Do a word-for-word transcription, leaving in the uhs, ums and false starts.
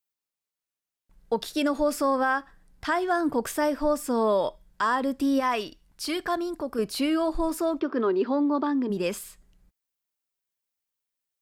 お聞きの放送は台湾国際放送 アールティーアイ 中華民国中央放送局の日本語番組です。